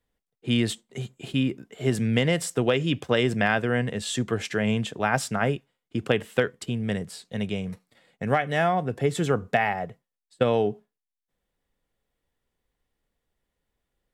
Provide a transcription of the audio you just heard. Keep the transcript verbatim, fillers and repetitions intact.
He is he, he his minutes, the way he plays Mathurin is super strange. Last night, he played thirteen minutes in a game. And right now, the Pacers are bad. So